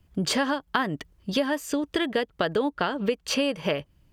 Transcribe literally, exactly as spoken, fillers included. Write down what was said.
झः अन्त यह सूत्रगत पदों का विच्छेद है।